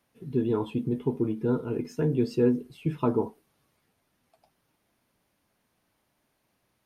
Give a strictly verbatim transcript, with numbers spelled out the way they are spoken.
Il devient ensuite métropolitain avec cinq diocèses suffragants.